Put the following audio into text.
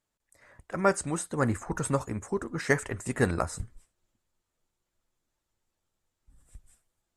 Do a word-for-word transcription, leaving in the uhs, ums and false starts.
Damals musste man die Fotos noch im Fotogeschäft entwickeln lassen.